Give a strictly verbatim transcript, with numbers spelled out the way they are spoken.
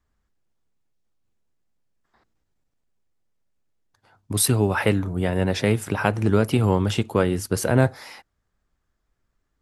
بصي هو حلو، يعني انا شايف لحد دلوقتي هو ماشي كويس، بس انا